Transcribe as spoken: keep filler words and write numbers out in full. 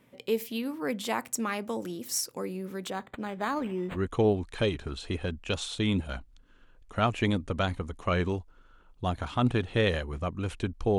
If you reject my beliefs or you reject my values... recalled Kate as he had just seen her, crouching at the back of the cradle, like a hunted hare with uplifted paws.